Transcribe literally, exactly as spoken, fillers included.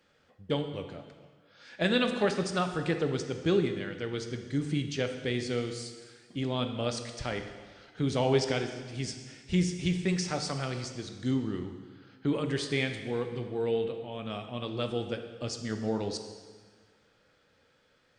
Don't look up. And then, of course, let's not forget there was the billionaire. There was the goofy Jeff Bezos, Elon Musk type, who's always got his, he's, he's, he thinks how somehow he's this guru who understands wor- the world on a, on a level that us mere mortals